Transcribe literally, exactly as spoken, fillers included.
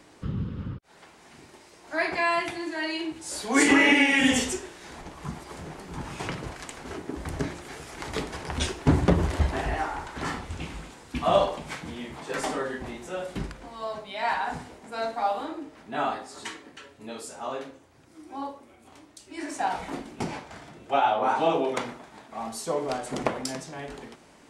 Alright guys, who's ready? Sweet! Sweet. Oh, you just ordered pizza? Well, yeah. Is that a problem? No, it's just no salad. Well, here's a salad. Wow, wow. What a woman. Oh, I'm so glad to be pregnant tonight.